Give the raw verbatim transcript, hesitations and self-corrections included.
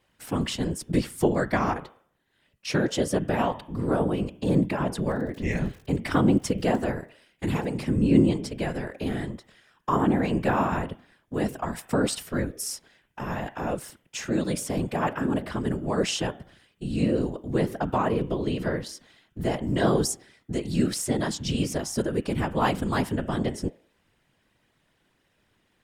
functions before God. Church is about growing in God's word yeah. and coming together and having communion together and honoring God with our first fruits uh, of truly saying, God, I want to come and worship you with a body of believers that knows that you sent us Jesus so that we can have life and life in abundance.